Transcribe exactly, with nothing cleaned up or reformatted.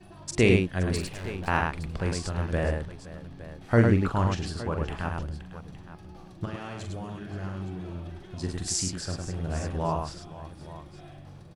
state, I was taken back and placed on a bed, hardly conscious of what had happened. My eyes wandered around the room as if to seek something that I had lost.